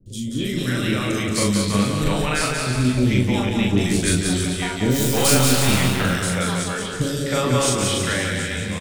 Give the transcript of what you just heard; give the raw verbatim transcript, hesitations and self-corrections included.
You really ought to be focused on going out to people who need to do business with you, going out to see your current customers, come up with strangers.